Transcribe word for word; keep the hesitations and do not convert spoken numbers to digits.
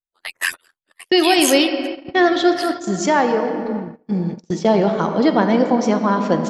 对，我以为像他们说做指甲油，嗯嗯，指甲油好，我就把那个凤仙花粉